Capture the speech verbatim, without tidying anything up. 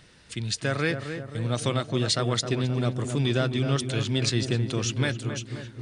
Finisterre, en una zona cuyas aguas tienen una profundidad de unos tres mil seiscientos metros.